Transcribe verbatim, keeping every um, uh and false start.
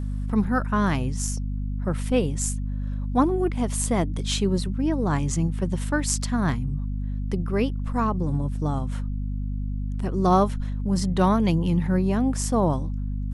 From her eyes, her face, one would have said that she was realizing for the first time the great problem of love, that love was dawning in her young soul